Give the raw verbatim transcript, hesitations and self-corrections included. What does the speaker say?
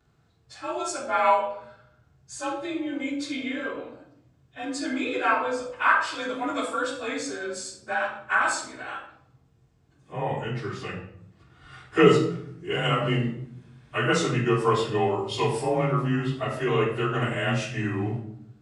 Tell us about something unique to you. And to me, that was actually the, one of the first places that asked me that. Oh, interesting. Because, yeah, I mean, I guess it'd be good for us to go over. So phone interviews, I feel like they're going to ask you